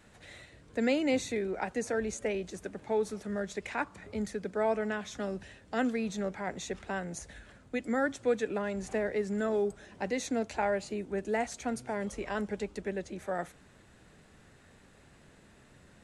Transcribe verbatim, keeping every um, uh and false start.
The main issue at this early stage is the proposal to merge the C A P into the broader national and regional partnership plans. With merged budget lines, there is no additional clarity, with less transparency and predictability for our